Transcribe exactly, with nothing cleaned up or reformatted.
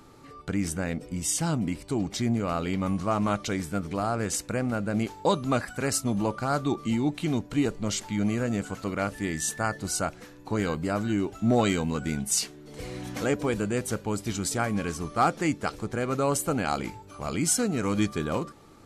Priznajem, i sam bih to učinio, ali imam dva mača iznad glave spremna da mi odmah tresnu blokadu i ukinu prijatno špijuniranje fotografije iz statusa koje objavljuju moji omladinci. Lepo je da deca postižu sjajne rezultate i tako treba da ostane, ali hvalisanje roditelja od